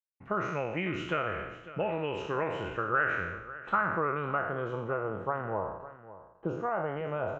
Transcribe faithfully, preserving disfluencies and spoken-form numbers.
Personal view studies, multiple sclerosis progression, time for a new mechanism-driven framework. Describing M S